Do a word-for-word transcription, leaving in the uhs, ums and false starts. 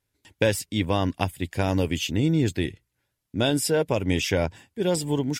Bəs İvan Afrikanoviç neynirdi? Mən isə Parmeşa biraz vurmuş